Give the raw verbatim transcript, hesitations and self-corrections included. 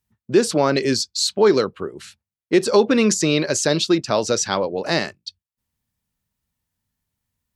This one is spoiler-proof. Its opening scene essentially tells us how it will end.